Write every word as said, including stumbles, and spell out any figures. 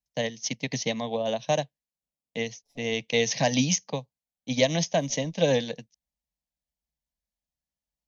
Está el sitio que se llama Guadalajara, este, que es Jalisco, y ya no es tan centro del...